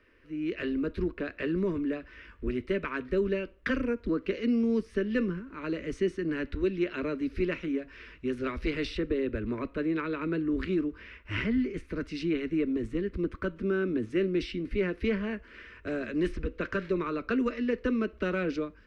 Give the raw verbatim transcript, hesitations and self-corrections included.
المتروكة المهملة واللي تابعة الدولة قررت وكأنه سلمها على أساس أنها تولي أراضي فلاحية يزرع فيها الشباب المعطلين على العمل وغيره. هل الاستراتيجية هذه ما زالت متقدمة، ما زال ماشيين فيها فيها آه نسبة تقدم على الأقل، وإلا تم التراجع؟